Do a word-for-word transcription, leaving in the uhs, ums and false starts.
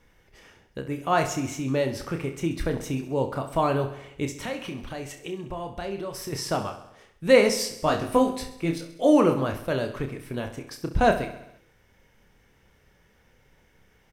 that the I C C Men's Cricket T twenty World Cup final is taking place in Barbados this summer. This, by default, gives all of my fellow cricket fanatics the perfect